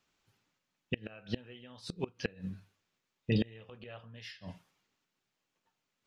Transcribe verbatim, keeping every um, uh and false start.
Et la bienveillance hautaine, et les regards méchants